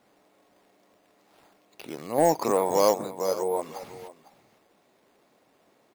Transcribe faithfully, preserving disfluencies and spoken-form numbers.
кино кровавый барон.